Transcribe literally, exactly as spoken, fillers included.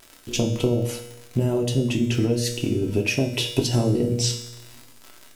jumped off, now attempting to rescue the trapped battalions.